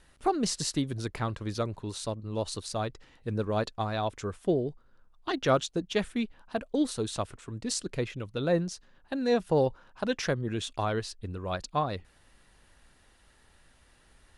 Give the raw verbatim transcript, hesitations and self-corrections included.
From Mister Stephen's account of his uncle's sudden loss of sight in the right eye after a fall, I judged that Geoffrey had also suffered from dislocation of the lens and therefore had a tremulous iris in the right eye.